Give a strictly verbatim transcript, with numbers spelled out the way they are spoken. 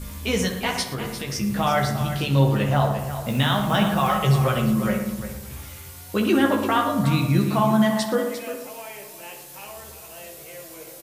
is an expert at fixing cars, and he came over to help, and now my car is running great. When you have a problem, do you call an expert?